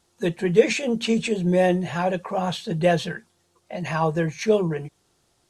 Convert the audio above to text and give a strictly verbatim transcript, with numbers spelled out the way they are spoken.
The tradition teaches men how to cross the desert and how their children